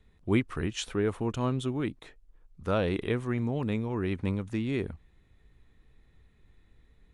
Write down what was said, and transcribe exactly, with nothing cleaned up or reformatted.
We preach three or four times a week, they every morning or evening of the year.